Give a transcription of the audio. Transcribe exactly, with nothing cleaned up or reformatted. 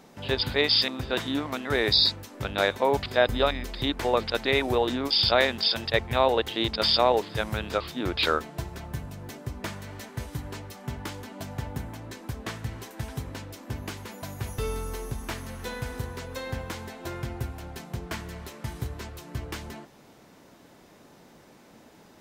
is facing the human race, and I hope that young people of today will use science and technology to solve them in the future.